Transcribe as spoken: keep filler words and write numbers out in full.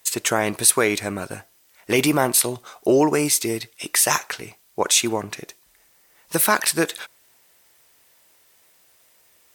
to try and persuade her mother, Lady Mansell always did exactly what she wanted. The fact that